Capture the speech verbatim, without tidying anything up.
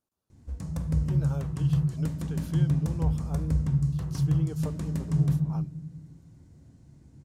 Inhaltlich knüpft der Film nur noch an die Zwillinge von Immenhof an.